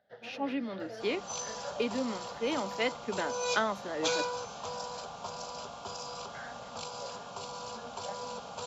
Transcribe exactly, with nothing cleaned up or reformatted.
changer mon dossier et de montrer en fait que ben un ça n'avait pas